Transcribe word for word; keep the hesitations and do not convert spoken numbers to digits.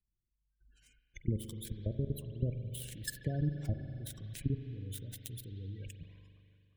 Los conservadores modernos fiscal aún desconfían de los gastos del gobierno.